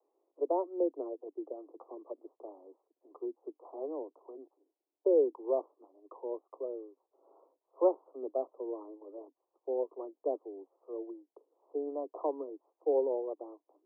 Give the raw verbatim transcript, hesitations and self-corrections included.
At about midnight they began to clump up the stairs, in groups of ten or twenty, big, rough men in coarse clothes, fresh from the battle line where they had fought like devils for a week, seeing their comrades fall all about them.